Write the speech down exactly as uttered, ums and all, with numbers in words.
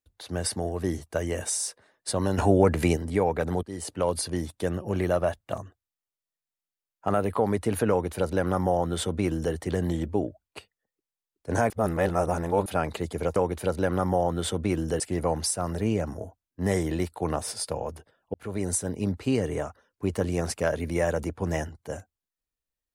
med små vita gäss som en hård vind jagade mot Isbladsviken och Lilla Värtan. Han hade kommit till förlaget för att lämna manus och bilder till en ny bok. Den här anmälde han en gång Frankrike för att taget för att lämna manus och bilder skriva om San Remo, nejlikornas stad, och provinsen Imperia på italienska Riviera di Ponente.